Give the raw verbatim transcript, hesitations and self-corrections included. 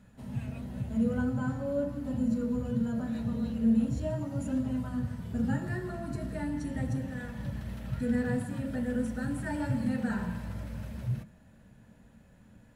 Dari ulang tahun ke tujuh puluh delapan Republik Indonesia mengusung tema berbangga mewujudkan cita-cita generasi penerus bangsa yang hebat.